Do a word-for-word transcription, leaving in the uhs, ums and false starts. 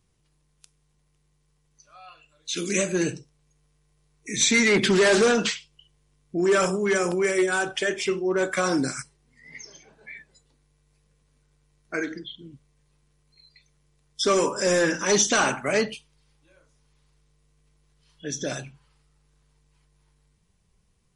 So we have a, a sitting together, huya huya huya ya Tetravodakanda. Hare Krishna. So uh, I start, right? Yes. I start.